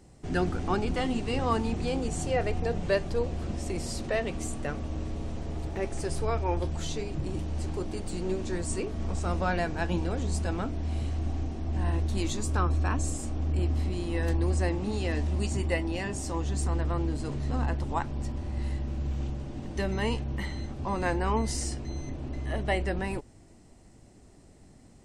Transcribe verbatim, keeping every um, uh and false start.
Donc, on est arrivé, on est bien ici avec notre bateau. C'est super excitant. Avec ce soir, on va coucher du côté du New Jersey. On s'en va à la marina, justement, euh, qui est juste en face. Et puis, euh, nos amis euh, Louise et Daniel sont juste en avant de nous autres, là, à droite. Demain, on annonce... Euh, ben, demain...